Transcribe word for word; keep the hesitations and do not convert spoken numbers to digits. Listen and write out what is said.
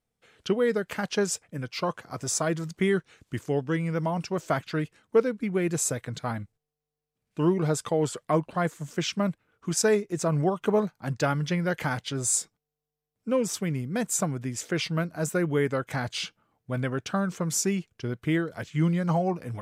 to weigh their catches in a truck at the side of the pier before bringing them onto a factory where they'll be weighed a second time. The rule has caused outcry from fishermen who say it's unworkable and damaging their catches. Noel Sweeney met some of these fishermen as they weigh their catch when they returned from sea to the pier at Union Hole in